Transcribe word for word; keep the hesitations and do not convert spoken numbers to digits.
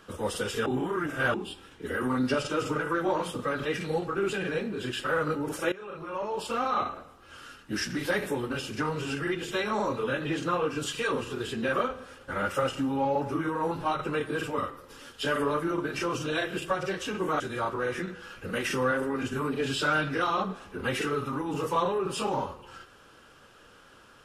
Of course, there's still over in hells. If everyone just does whatever he wants, the plantation won't produce anything. This experiment will fail and we'll all starve. You should be thankful that Mister Jones has agreed to stay on, to lend his knowledge and skills to this endeavor, and I trust you will all do your own part to make this work. Several of you have been chosen to act as project supervisors of the operation, to make sure everyone is doing his assigned job, to make sure that the rules are followed, and so on.